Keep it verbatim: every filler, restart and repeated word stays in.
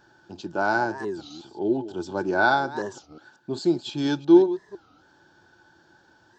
entidades, outras variadas, no sentido